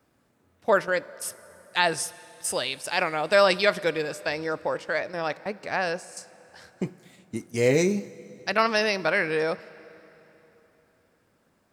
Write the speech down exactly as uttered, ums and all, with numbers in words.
portraits as slaves. I don't know. They're like, you have to go do this thing. You're a portrait. And they're like, I guess. Y- yay? I don't have anything better to do.